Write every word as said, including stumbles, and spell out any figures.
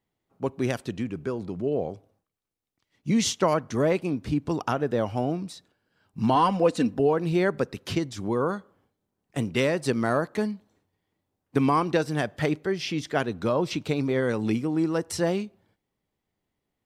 what we have to do to build the wall, you start dragging people out of their homes. Mom wasn't born here, but the kids were, and Dad's American. The mom doesn't have papers. She's got to go. She came here illegally, let's say.